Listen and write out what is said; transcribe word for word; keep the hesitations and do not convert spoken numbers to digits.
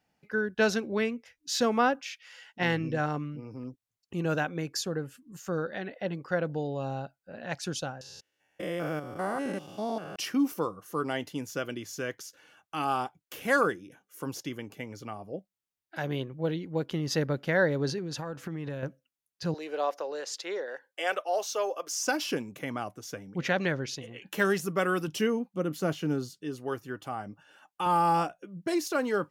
doesn't wink so much. And, mm-hmm. um, mm-hmm. you know, that makes sort of for an, an incredible uh, exercise. Uh, twofer for nineteen seventy-six. Uh, Carrie from Stephen King's novel. I mean, what do you, what can you say about Carrie? It was it was hard for me to to leave it off the list here. And also Obsession came out the same year, which I've never seen. Carrie's the better of the two, but Obsession is is worth your time. Uh, based on your